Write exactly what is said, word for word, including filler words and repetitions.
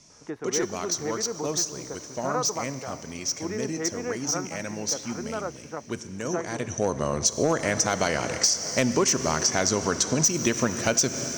ButcherBox works closely with farms and companies committed to raising animals humanely, with no added hormones or antibiotics. And ButcherBox has over twenty different cuts of